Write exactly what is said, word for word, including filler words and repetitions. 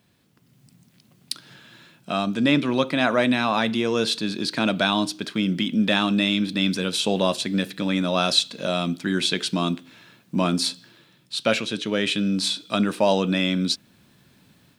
Um, the names we're looking at right now, Idealist is, is kind of balanced between beaten down names, names that have sold off significantly in the last um, three or six month months, Special Situations, underfollowed names.